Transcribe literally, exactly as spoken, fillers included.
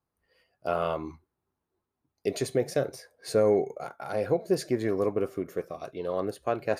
Um, it just makes sense. So I I hope this gives you a little bit of food for thought. You know, on this podcast,